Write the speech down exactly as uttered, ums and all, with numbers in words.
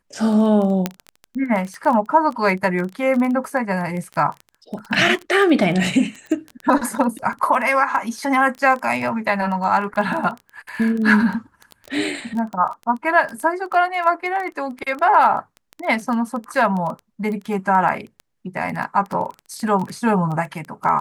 そう。ねえ、しかも家族がいたら余計めんどくさいじゃないですか。そう、洗ったみたいなね。そうそうそう。あ、これは一緒に洗っちゃあかんよ、みたいなのがあるから。うん。なんか、分けら、最初からね、分けられておけば、ね、その、そっちはもう、デリケート洗い、みたいな。あと、白、白いものだけとか、